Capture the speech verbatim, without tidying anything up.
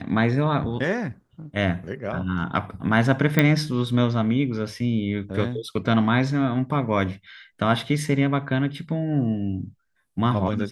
Mas eu, É? É, Legal. a, a- mas a preferência dos meus amigos, assim, e o que eu tô É. escutando mais é um pagode. Então acho que seria bacana, tipo um, uma Uma roda, banda